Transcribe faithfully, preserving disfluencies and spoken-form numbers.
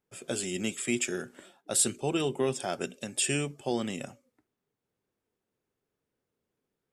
As a unique feature, a sympodial growth habit and two pollinia.